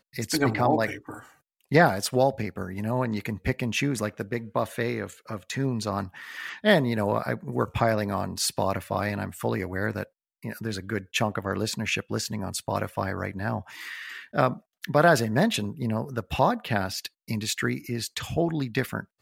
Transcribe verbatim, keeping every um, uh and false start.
it's, it's become wallpaper. like, yeah, it's wallpaper, you know, and you can pick and choose like the big buffet of, of tunes on, and, you know, I, we're piling on Spotify, and I'm fully aware that, you know, there's a good chunk of our listenership listening on Spotify right now. Um, but as I mentioned, you know, the podcast industry is totally different